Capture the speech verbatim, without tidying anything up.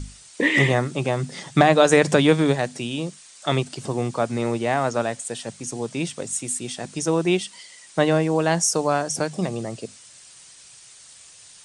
Igen, igen. Meg azért a jövő heti, amit ki fogunk adni, ugye, az Alexes epizód is, vagy Sissi-s epizód is nagyon jó lesz, szóval, szóval tényleg mindenképp